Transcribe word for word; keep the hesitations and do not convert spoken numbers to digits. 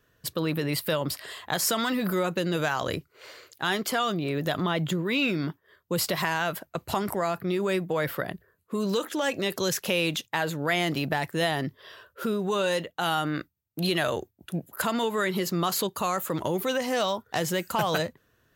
disbelief of these films. As someone who grew up in the Valley, I'm telling you that my dream was to have a punk rock new wave boyfriend who looked like Nicolas Cage as Randy back then, who would, um, you know, come over in his muscle car from over the hill, as they call it,